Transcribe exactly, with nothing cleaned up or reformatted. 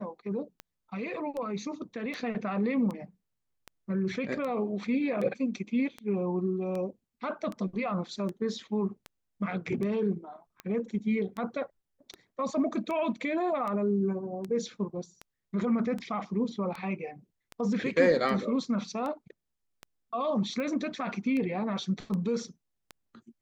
او كده هيقروا هيشوفوا التاريخ هيتعلموا يعني الفكره. وفي اماكن كتير وال... حتى الطبيعه نفسها البيسفور مع الجبال مع حاجات كتير. حتى أنت اصلا ممكن تقعد كده على البيسفور بس من غير ما تدفع فلوس ولا حاجه يعني. قصدي فكره كفايه القعده. الفلوس نفسها اه مش لازم تدفع كتير يعني عشان تتبسط.